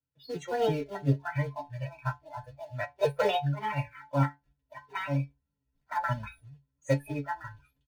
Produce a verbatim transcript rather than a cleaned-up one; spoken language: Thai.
พี่ช่วยระบุมาให้ผมได้ไหมครับอาจจะเป็นแบบเอ็กซ์เพรสก็ได้ครับว่าอยากได้ประมาณไหนเซ็กซี่ประมาณไหน